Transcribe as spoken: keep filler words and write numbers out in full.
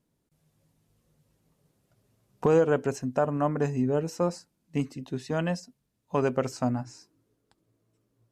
Puede representar nombres diversos, de instituciones o de personas.